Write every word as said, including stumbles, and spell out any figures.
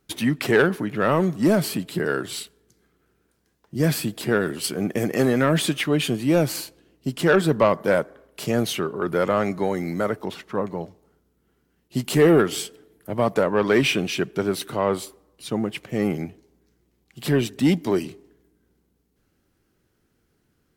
Do you care if we drown? Yes, he cares. Yes, he cares. And, and, and in our situations, yes, he cares about that cancer or that ongoing medical struggle. He cares about that relationship that has caused so much pain. He cares deeply